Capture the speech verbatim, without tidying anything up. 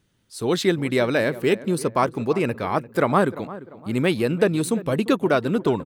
Social மீடியாவுல fake நியூஸ பார்க்கும்போது எனக்கு ஆத்திரமா இருக்கும். இனிமே எந்த நியூஸும் படிக்கக் கூடாதுன்னு தோணும்.